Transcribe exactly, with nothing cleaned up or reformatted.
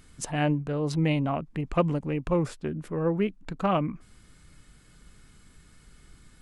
His handbills may not be publicly posted for a week to come.